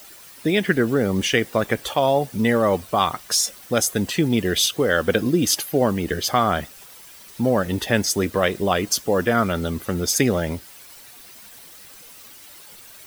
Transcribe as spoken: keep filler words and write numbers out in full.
They entered a room shaped like a tall, narrow box, less than two meters square, but at least four meters high. More intensely bright lights bore down on them from the ceiling.